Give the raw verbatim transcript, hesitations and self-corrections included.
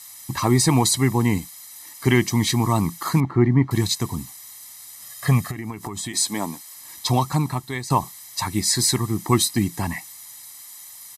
다윗의 모습을 보니 그를 중심으로 한 큰 그림이 그려지더군. 큰 그림을 볼 수 있으면 정확한 각도에서 자기 스스로를 볼 수도 있다네.